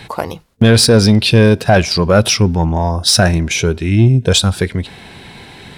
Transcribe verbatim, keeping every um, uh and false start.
کنیم. مرسی از اینکه تجربت رو با ما سهیم شدی. داشتم فکر میکنم